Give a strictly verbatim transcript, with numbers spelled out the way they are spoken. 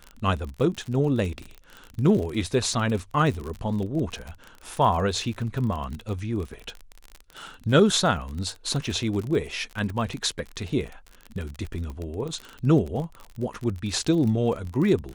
neither boat nor lady, nor is there sign of either upon the water, far as he can command a view of it. No sounds such as he would wish and might expect to hear, no dipping of oars, nor, what would be still more agreeable